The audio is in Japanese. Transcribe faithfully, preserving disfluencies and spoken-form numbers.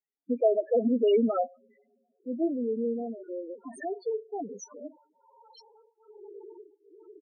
みたいな感じで今、全部輸入なので、あ、最初行ったんですね。